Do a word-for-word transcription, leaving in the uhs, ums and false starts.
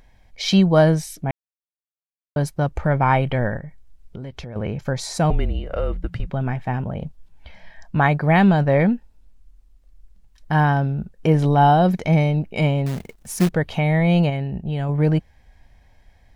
She was my was the provider, literally, for so many of the people in my family. My grandmother um, is loved and and super caring, and you know really